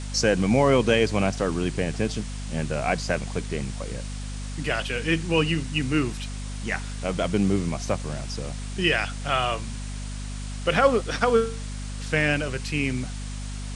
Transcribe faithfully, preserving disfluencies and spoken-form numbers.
said Memorial Day is when I started really paying attention, and uh, I just haven't clicked in quite yet. Gotcha. It, well, you you moved. Yeah, I've, I've been moving my stuff around, so. Yeah, um, but how how is a fan of a team